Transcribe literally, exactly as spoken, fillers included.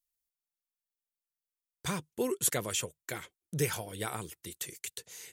Pappor ska vara tjocka, det har jag alltid tyckt.